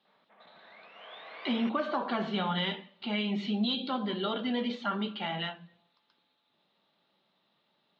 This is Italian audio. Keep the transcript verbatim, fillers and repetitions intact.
È in questa occasione che è insignito dell'Ordine di San Michele.